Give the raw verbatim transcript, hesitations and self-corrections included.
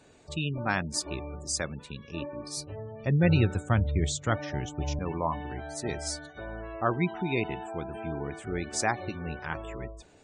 landscape of the seventeen eighties, and many of the frontier structures which no longer exist are recreated for the viewer through exactingly accurate